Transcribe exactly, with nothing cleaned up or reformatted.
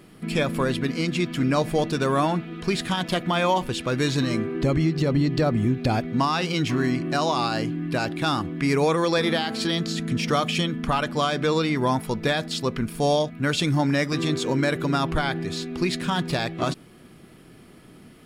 Careful has been injured through no fault of their own, please contact my office by visiting w w w dot my injury li dot com. Be it auto-related accidents, construction, product liability, wrongful death, slip and fall, nursing home negligence, or medical malpractice, please contact us.